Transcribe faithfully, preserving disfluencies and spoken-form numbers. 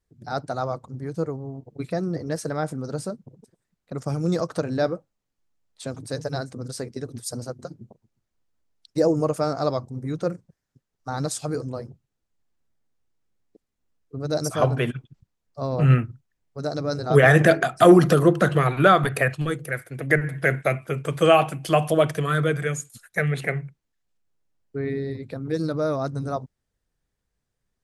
قعدت العب على الكمبيوتر و... وكان الناس اللي معايا في المدرسه كانوا فهموني اكتر اللعبه، عشان كنت ساعتها نقلت مدرسه جديده، كنت في سنه سته. دي اول مره فعلا العب على الكمبيوتر مع ناس صحابي اونلاين. وبدانا فعلا. صحابي. اه امم بدانا بقى نلعبها. ويعني انت اول تجربتك مع اللعب كانت ماينكرافت؟ انت بجد انت أنت- أنت طلعت طلعت طبقت معايا بدري يا اسطى. كمل كمل. وكملنا بقى وقعدنا نلعب